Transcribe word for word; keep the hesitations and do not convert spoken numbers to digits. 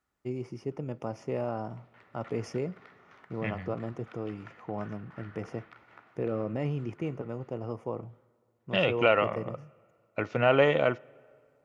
Play diecisiete me pasé a, a P C y bueno, Ujú. actualmente estoy jugando en, en P C. Pero me es indistinto, me gustan las dos formas. No sé Eh, vos qué tenés. claro, al final es, al